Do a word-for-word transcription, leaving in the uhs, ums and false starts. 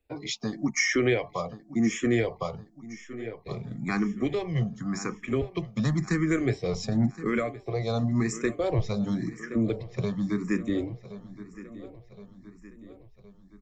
İşte uçuşunu yapar, inişini yapar, uçuşunu yapar. Yani bu da mümkün. Mesela pilotluk bile bitebilir mesela. Senin öyle aklına gelen bir meslek var mı? Sence şunu da bitirebilir dediğin?